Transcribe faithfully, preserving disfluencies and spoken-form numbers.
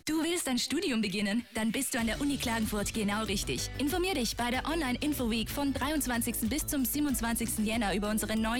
Du willst ein Studium beginnen? Dann bist du an der Uni Klagenfurt genau richtig. Informier dich bei der Online-Info-Week vom dreiundzwanzigsten bis zum siebenundzwanzigsten Jänner über unsere neuen